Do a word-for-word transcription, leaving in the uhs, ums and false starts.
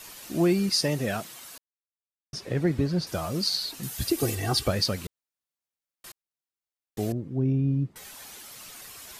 we sent out, as every business does, particularly in our space, I guess, we